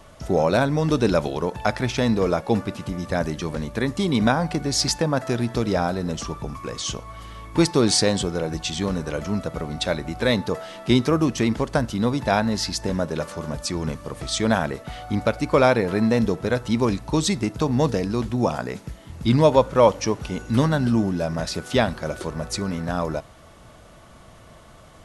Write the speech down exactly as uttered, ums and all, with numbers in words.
Scuola al mondo del lavoro, accrescendo la competitività dei giovani trentini, ma anche del sistema territoriale nel suo complesso. Questo è il senso della decisione della Giunta Provinciale di Trento, che introduce importanti novità nel sistema della formazione professionale, in particolare rendendo operativo il cosiddetto modello duale. Il nuovo approccio, che non annulla ma si affianca alla formazione in aula